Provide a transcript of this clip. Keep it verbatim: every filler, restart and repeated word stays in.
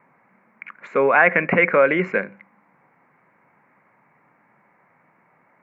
So I can take a listen.